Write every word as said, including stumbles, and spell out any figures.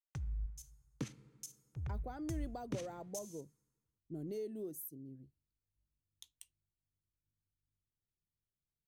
Akwa mmiri gbagọrọ agbọgọ nọ n'elu osimiri.